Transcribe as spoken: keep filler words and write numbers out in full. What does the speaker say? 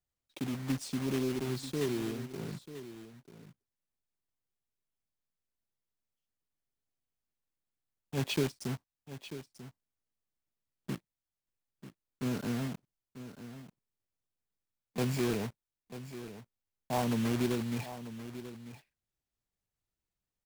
Schiribizi pure dei professori, evidentemente. Eh certo, eh certo. Mh. Mh-mh. Mh-mh. È vero, è vero. Ah, non me lo dire a me. Ah, non me lo dire a me.